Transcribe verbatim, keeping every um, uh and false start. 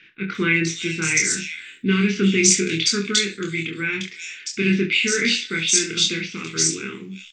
a client's desire, not as something to interpret or redirect, but as a pure expression of their sovereign will.